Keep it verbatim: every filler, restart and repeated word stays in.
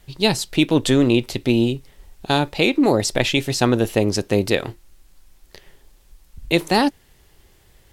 yes, people do need to be uh, paid more, especially for some of the things that they do. If that